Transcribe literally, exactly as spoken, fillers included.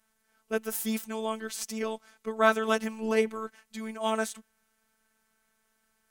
Let the thief no longer steal, but rather let him labor, doing honest